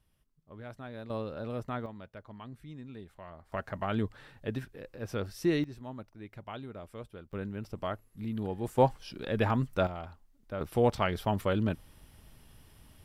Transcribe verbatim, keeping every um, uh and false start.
Og vi har snakket allerede, allerede snakket om, at der kommer mange fine indlæg fra, fra Carvalho. Er det, altså, ser I det som om, at det er Carvalho, der er førstevalg på den venstre bak lige nu, og hvorfor er det ham, der, der foretrækkes frem for Elmand?